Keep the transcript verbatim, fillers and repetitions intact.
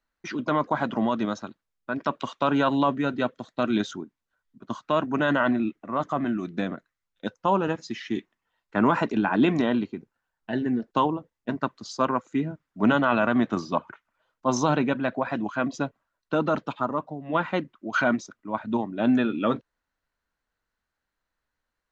مفيش قدامك واحد رمادي مثلا، فانت بتختار يا الابيض يا بتختار الاسود، بتختار بناء عن الرقم اللي قدامك. الطاوله نفس الشيء. كان واحد اللي علمني قال لي كده، قال لي ان الطاوله انت بتتصرف فيها بناء على رميه الزهر. فالزهر جاب لك واحد وخمسه، تقدر تحركهم واحد وخمسه لوحدهم، لان لو انت